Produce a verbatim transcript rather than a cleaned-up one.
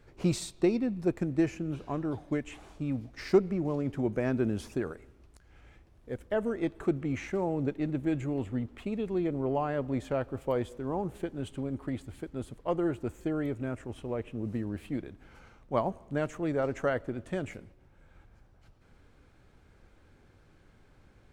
He stated the conditions under which he should be willing to abandon his theory. If ever it could be shown that individuals repeatedly and reliably sacrificed their own fitness to increase the fitness of others, the theory of natural selection would be refuted. Well, naturally that attracted attention.